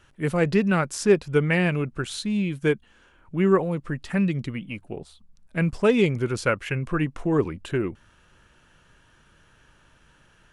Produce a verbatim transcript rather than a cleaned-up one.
If I did not sit, the man would perceive that we were only pretending to be equals, and playing the deception pretty poorly, too.